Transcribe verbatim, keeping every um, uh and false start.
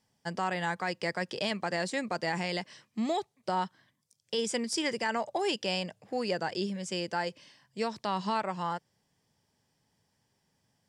tarinaa ja kaikkea, kaikki empatia ja sympatia heille, mutta ei se nyt siltikään ole oikein huijata ihmisiä tai johtaa harhaan.